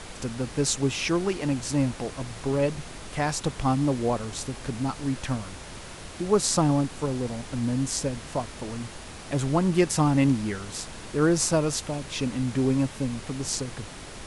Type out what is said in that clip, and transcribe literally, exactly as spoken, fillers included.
that this was surely an example of bread cast upon the waters that could not return. He was silent for a little, and then said thoughtfully, "As one gets on in years, there is satisfaction in doing a thing for the sake of it.